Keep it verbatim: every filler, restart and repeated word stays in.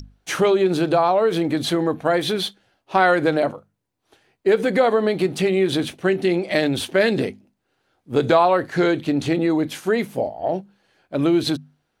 trillions of dollars in consumer prices higher than ever. If the government continues its printing and spending, the dollar could continue its free fall and lose its